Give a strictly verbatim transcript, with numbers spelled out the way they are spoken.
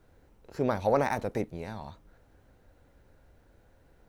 คือหมายความว่านายอาจจะติดอย่างเงี้ยหรอ